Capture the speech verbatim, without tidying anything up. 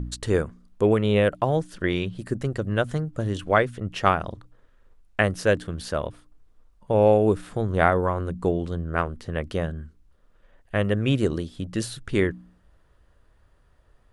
too. But when he had all three, he could think of nothing but his wife and child, and said to himself, "Oh, if only I were on the Golden Mountain again." And immediately he disappeared.